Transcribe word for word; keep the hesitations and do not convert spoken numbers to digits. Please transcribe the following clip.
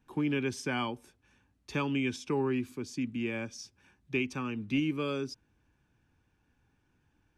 Queen of the South, Tell Me a Story for C B S, Daytime Divas.